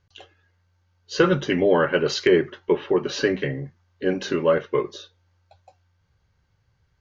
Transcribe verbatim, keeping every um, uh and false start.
Seventy more had escaped before the sinking into lifeboats.